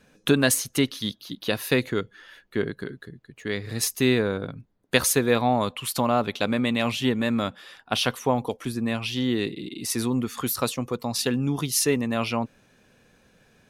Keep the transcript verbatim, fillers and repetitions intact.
ténacité qui, qui, qui a fait que, que, que, que, que tu es resté euh, persévérant euh, tout ce temps-là avec la même énergie et même euh, à chaque fois encore plus d'énergie et, et ces zones de frustration potentielle nourrissaient une énergie en...